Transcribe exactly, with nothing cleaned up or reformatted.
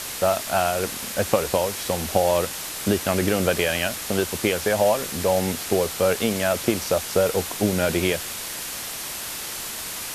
Det är ett företag som har liknande grundvärderingar som vi på P L C har. De står för inga tillsatser och onödighet